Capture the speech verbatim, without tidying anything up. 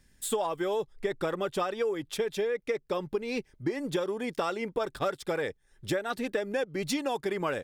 ગુસ્સો આવ્યો કે કર્મચારીઓ ઇચ્છે છે કે કંપની બિનજરૂરી તાલીમ પર ખર્ચ કરે, જેનાથી તેમને બીજી નોકરી મળે.